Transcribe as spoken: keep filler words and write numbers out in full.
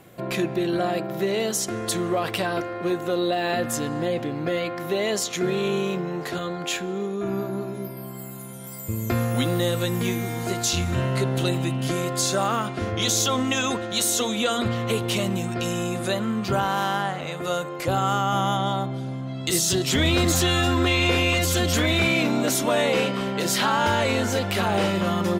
Could be like this, to rock out with the lads and maybe make this dream come true. We never knew that you could play the guitar. You're so new, you're so young. Hey, can you even drive a car? It's a dream to me, it's a dream this way, as high as a kite on a